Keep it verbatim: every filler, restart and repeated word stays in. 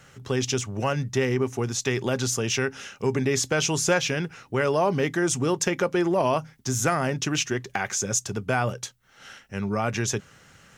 Placed just one day before the state legislature opened a special session where lawmakers will take up a law designed to restrict access to the ballot. And Rogers had